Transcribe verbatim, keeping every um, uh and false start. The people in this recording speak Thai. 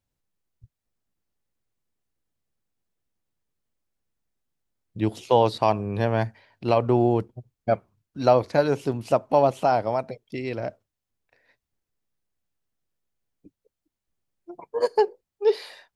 ยุคโซซอนใช่ไหมเราดูแบบเราแทบจะซึมซับประวัติศาสตร์ของมันเต็มที่แล้ว